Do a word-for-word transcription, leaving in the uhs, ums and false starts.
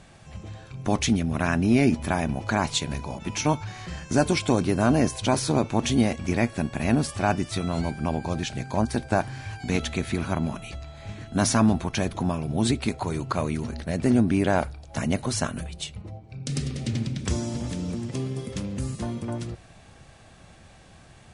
Počinjemo ranije i trajemo kraće nego obično, zato što od jedanaest časova počinje direktan prenos tradicionalnog novogodišnjeg koncerta Bečke filharmonije. Na samom početku malo muzike koju, kao i uvek nedeljom, bira Tanja Kosanović.